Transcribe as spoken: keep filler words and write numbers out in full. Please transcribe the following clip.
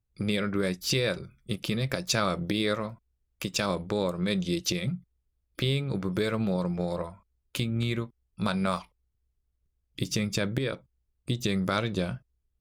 nino dwe acel i kine ka cawa abiro ki cawa aboro me dyeceng, piny obedo muru muru ki ngido manok. I ceng cabit ki ceng baraja,